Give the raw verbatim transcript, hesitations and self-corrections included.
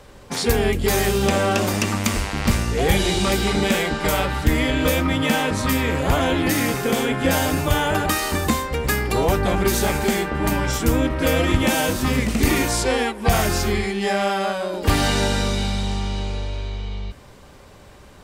Ξεγελά, ένιγμα γυναίκα φίλε μοιάζει αλήτο-γιαμά. Όταν βρεις αυτή που σου ταιριάζει είσαι βασιλιά.